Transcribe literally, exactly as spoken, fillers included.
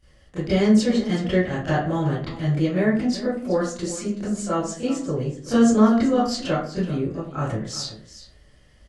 The dancers entered at that moment, and the Americans were forced to seat themselves hastily so as not to obstruct the view of others.